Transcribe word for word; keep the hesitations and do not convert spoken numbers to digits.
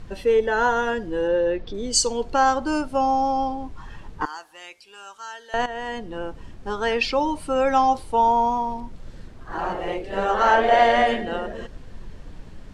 fait l'âne qui sont par devant, avec leur haleine réchauffe l'enfant, avec leur haleine